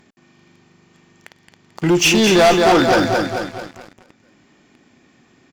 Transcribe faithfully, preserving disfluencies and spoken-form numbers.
Включи Леопольда.